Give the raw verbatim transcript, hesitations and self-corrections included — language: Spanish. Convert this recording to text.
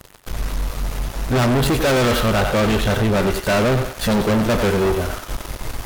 La música de los oratorios arriba listados se encuentra perdida.